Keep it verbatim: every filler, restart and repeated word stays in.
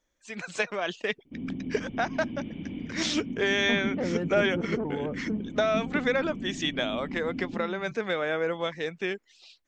Si no se vale. eh, no, yo, no, prefiero la piscina, aunque, aunque probablemente me vaya a ver más gente.